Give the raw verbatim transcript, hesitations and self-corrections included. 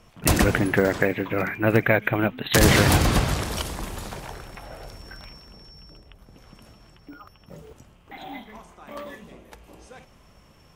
He's looking directly at the door. Another guy coming up the stairs right now.